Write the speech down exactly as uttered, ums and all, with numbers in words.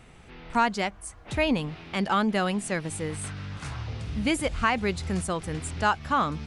projects, training, and ongoing services. Visit highbridge consultants dot com